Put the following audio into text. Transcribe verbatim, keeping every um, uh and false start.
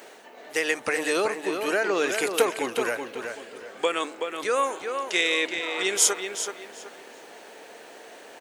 ¿Del emprendedor cultural o del gestor cultural? Bueno, yo que pienso...